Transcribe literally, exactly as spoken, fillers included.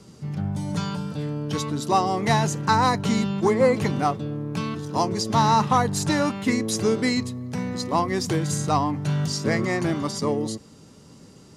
Just as long as I keep waking up, as long as my heart still keeps the beat, as long as this song is singing in my soul's